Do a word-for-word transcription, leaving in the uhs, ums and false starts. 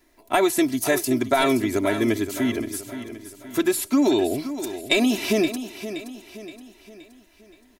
I was simply testing the boundaries of my limited freedoms. For the school, any hint